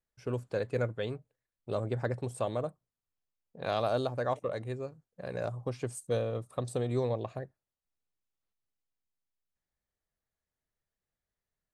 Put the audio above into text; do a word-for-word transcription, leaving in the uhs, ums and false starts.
شيله في تلاتين اربعين. لو هجيب حاجات مستعملة يعني على الأقل هحتاج عشر أجهزة، يعني هخش في في خمسة مليون ولا حاجة.